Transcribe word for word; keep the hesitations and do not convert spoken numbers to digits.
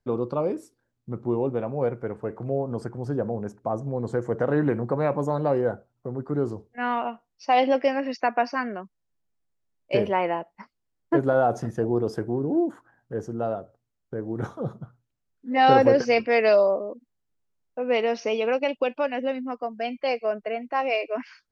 dolor otra vez, me pude volver a mover, pero fue como, no sé cómo se llama, un espasmo, no sé, fue terrible, nunca me había pasado en la vida, fue muy curioso. No, ¿sabes lo que nos está pasando? Es ¿Qué? la edad. Es la edad, sí, seguro, seguro, uf, eso es la edad, seguro. Pero No, fue, no sé, pero, pero sé, yo creo que el cuerpo no es lo mismo con veinte, con treinta que con...